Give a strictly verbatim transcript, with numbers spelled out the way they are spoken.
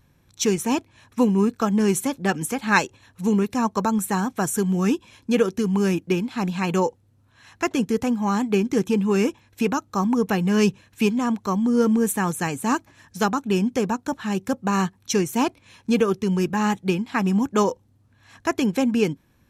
Trời rét, vùng núi có nơi rét đậm rét hại, vùng núi cao có băng giá và sương muối, nhiệt độ từ mười đến hai mươi hai độ. Các tỉnh từ Thanh Hóa đến Thừa Thiên Huế, phía Bắc có mưa vài nơi, phía Nam có mưa, mưa rào rải rác, gió Bắc đến Tây Bắc cấp hai, cấp ba, trời rét, nhiệt độ từ mười ba đến hai mươi mốt độ. Các tỉnh ven biển,